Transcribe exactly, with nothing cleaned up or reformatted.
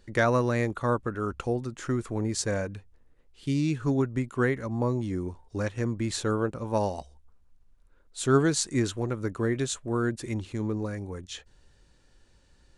Galilean carpenter told the truth when he said, "He who would be great among you, let him be servant of all." Service is one of the greatest words in human language.